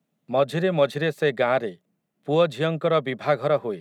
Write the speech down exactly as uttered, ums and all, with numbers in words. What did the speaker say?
ମଝିରେ ମଝିରେ ସେ ଗାଁରେ, ପୁଅଝିଅଙ୍କର ବିଭାଘର ହୁଏ ।